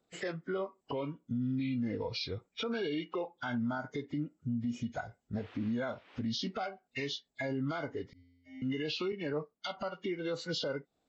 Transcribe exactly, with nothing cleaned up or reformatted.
Ejemplo con mi negocio. Yo me dedico al marketing digital. Mi actividad principal es el marketing. Ingreso dinero a partir de ofrecer